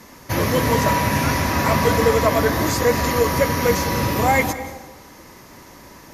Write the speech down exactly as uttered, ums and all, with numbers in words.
I'm going to look at the crucial take place right